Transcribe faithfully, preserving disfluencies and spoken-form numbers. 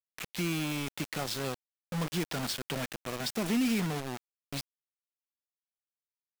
ти, ти каза, магията на световните първенства. Винаги е имало